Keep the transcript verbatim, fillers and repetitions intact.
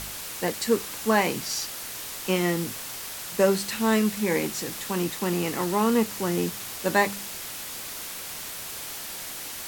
that took place in those time periods of twenty twenty. And ironically, the back